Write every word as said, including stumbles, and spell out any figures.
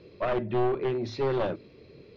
by doing Salem.